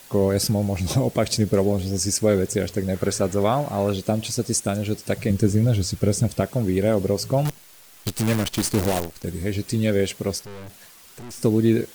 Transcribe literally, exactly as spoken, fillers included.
Ako ja som mal možno opačný problém, že som si svoje veci až tak nepresadzoval, ale že tam, čo sa ti stane, že to je také intenzívne, že si presne v takom víre obrovskom, že ty nemáš čistú hlavu vtedy, hej, že ty nevieš proste tristo ľudí